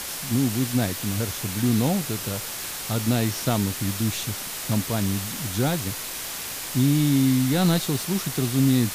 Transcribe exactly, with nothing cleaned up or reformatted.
Ну, вы знаете, наверное, что Blue Note — это одна из самых ведущих компаний в джазе. И я начал слушать, разумеется,